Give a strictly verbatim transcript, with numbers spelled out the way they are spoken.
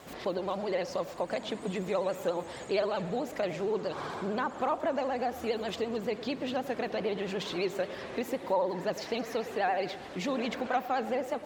Quando uma mulher sofre qualquer tipo de violação e ela busca ajuda, na própria delegacia nós temos equipes da Secretaria de Justiça, psicólogos, assistentes sociais, jurídico para fazer esse